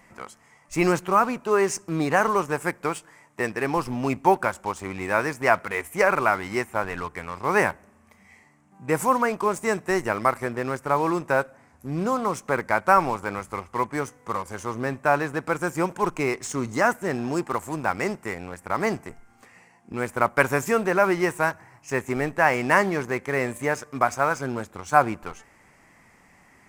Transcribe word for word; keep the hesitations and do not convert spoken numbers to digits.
Si nuestro hábito es mirar los defectos, tendremos muy pocas posibilidades de apreciar la belleza de lo que nos rodea. De forma inconsciente y al margen de nuestra voluntad, no nos percatamos de nuestros propios procesos mentales de percepción porque subyacen muy profundamente en nuestra mente. Nuestra percepción de la belleza se cimenta en años de creencias basadas en nuestros hábitos.